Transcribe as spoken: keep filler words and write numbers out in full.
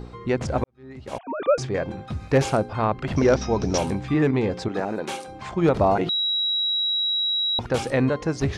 Jetzt aber will ich auch was werden. Deshalb habe ich mir vorgenommen, viel mehr zu lernen. Früher war ich. Doch das änderte sich